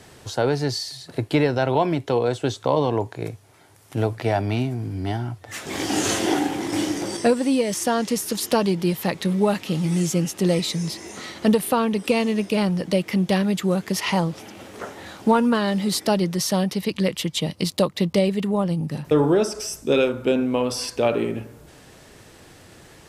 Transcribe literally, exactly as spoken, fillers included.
Pues a veces quiere dar gómito, eso es todo lo que, lo que a mí me ha... Over the years, scientists have studied the effect of working in these installations and have found again and again that they can damage workers' health. One man who studied the scientific literature is Doctor David Wallinger. The risks that have been most studied